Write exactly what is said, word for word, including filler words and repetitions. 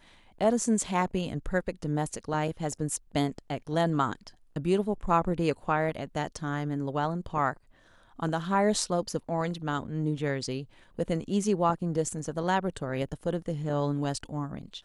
Edison's happy and perfect domestic life has been spent at Glenmont, a beautiful property acquired at that time in Llewellyn Park, on the higher slopes of Orange Mountain, New Jersey, within easy walking distance of the laboratory at the foot of the hill in West Orange.